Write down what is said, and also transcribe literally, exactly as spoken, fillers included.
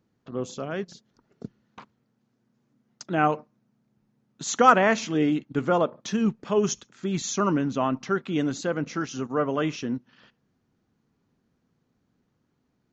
to both sides. Now, Scott Ashley developed two post-feast sermons on Turkey and the seven churches of Revelation.